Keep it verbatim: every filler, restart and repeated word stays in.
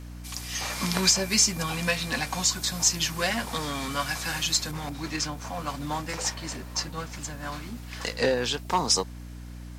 Vous savez, si dans la construction de ces jouets, on en référait justement au goût des enfants, on leur demandait ce, qu'ils, ce dont ils avaient envie? euh, Je pense